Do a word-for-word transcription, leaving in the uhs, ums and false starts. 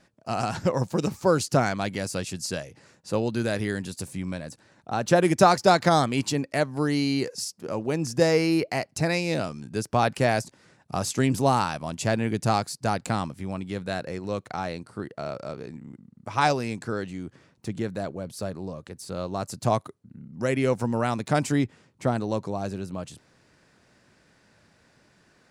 uh, or for the first time, I guess I should say. So we'll do that here in just a few minutes. Uh, Chattanooga Talks dot com each and every uh, Wednesday at ten a.m. This podcast uh, streams live on Chattanooga Talks dot com. If you want to give that a look, I incre- uh, uh, highly encourage you to give that website a look. It's uh, lots of talk radio from around the country, trying to localize it as much as